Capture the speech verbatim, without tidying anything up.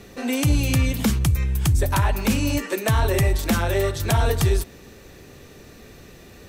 Need, so I need the knowledge, knowledge, knowledge is